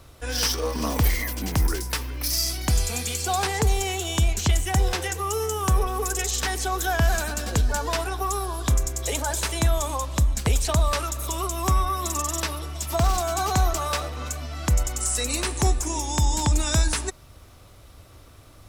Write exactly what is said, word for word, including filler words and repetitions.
بی‌تانه‌ای که زنده بود عشق تو قلبم رو بود ای هستی و ای تار و پود senin kokun